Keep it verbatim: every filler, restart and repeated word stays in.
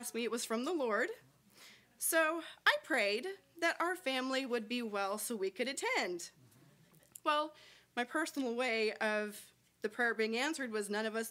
asked me, it was from the Lord. So I prayed that our family would be well so we could attend. Well, my personal way of the prayer being answered was none of us